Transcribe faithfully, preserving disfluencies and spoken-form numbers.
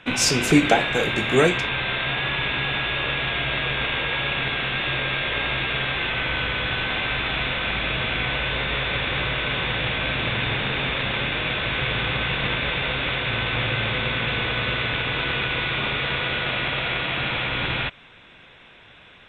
some feedback, that would be great.